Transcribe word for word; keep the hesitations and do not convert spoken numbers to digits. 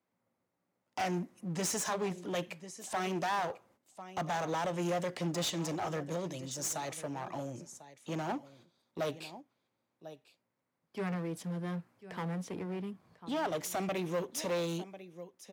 And this is how we like find out about a lot of the other conditions in other buildings aside from our own, you know? Like, like. Do you want to read some of the comments that you're reading? Yeah, like somebody wrote today,